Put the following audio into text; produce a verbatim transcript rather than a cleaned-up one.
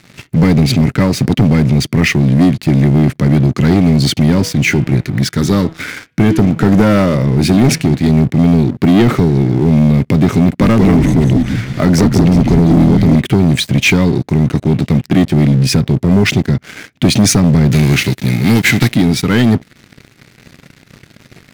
Байден сморкался, потом Байдена спрашивали, верите ли вы в победу Украины, он засмеялся, ничего при этом не сказал. При этом, когда Зеленский, вот я не упомянул, приехал, он подъехал не к парадному входу, а к западному крылу, его там никто не встречал, кроме какого-то там третьего или десятого помощника, то есть не сам Байден вышел к нему. Ну, в общем, такие настроения.